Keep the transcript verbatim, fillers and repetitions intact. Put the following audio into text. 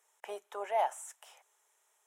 pittoresk